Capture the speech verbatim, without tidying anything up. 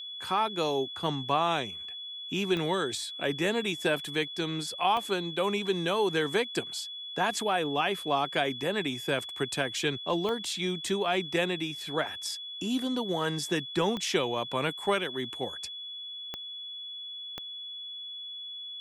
Chicago combined. Even worse, identity theft victims often don't even know they're victims. That's why LifeLock Identity Theft Protection alerts you to identity threats, even the ones that don't show up on a credit report.